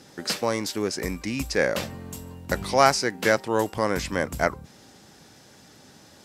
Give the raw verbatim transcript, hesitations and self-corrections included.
explains to us in detail a classic death row punishment at